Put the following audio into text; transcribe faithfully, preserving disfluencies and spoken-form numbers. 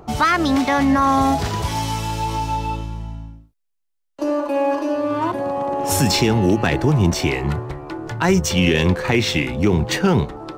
发明的呢？四千五百多年前，埃及人开始用秤